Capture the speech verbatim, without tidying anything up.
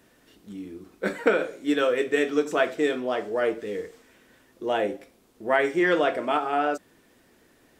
you. You know, it that looks like him, like right there. Like right here, like in my eyes.